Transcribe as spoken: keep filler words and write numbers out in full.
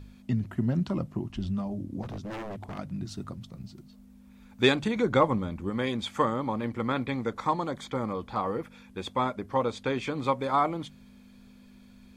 Incremental approach is now what is now required in these circumstances. The Antigua government remains firm on implementing the common external tariff despite the protestations of the island's